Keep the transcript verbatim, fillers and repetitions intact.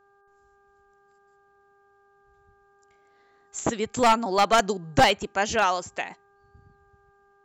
светлану лободу дайте пожалуйста